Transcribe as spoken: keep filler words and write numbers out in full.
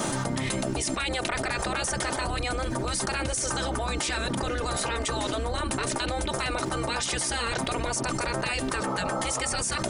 Испания прокуратурасы Каталонияның өз карандысыздығы бойынша өткөрүлгөн сурамчылоодон улам автономдук аймактын башчысы Артур Масқа карата айып такты. Эске салсак,